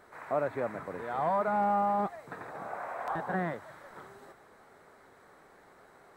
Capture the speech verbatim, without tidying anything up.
Ahora sí va mejor. Y ahora... De tres.